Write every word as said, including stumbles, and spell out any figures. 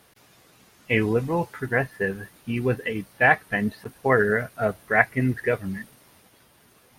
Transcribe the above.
A Liberal Progressive, he was a backbench supporter of Bracken's government.